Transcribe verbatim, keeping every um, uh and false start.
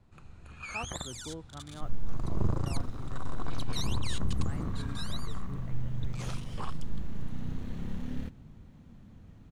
Half of the gold coming out around season nine days on the food accessory.